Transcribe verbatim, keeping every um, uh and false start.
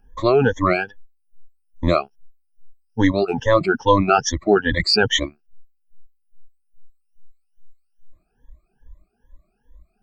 Clone a thread? No. We will encounter clone not supported exception.